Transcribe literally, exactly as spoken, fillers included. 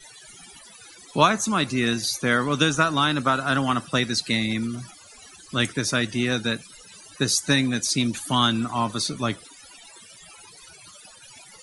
Well, I had some ideas there. Well, there's that line about I don't want to play this game. Like this idea that this thing that seemed fun, all of a sudden, like